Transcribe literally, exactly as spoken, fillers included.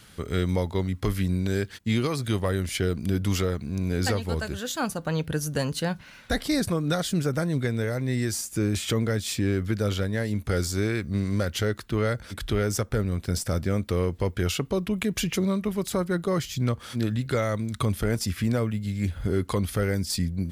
mogą i powinny i rozgrywają się duże Dla zawody. Niego także szansa, panie prezydencie. Tak jest. No, naszym zadaniem generalnie jest ściągać wydarzenia, imprezy, mecze, które, które zapełnią ten stadion. To po pierwsze. Po drugie przyciągną do Wrocławia gości. No, Liga Konferencji, finał Ligi Konferencji,